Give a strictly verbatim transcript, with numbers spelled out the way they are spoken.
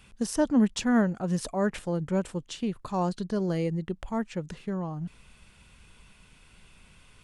The sudden return of this artful and dreadful chief caused a delay in the departure of the Huron.